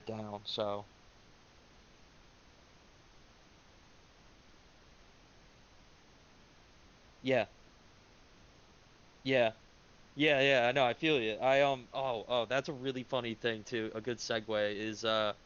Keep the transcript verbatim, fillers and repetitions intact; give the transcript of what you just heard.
down, so yeah, yeah, yeah, yeah. I know. I feel you. I um. Oh, oh. That's a really funny thing too. A good segue is uh.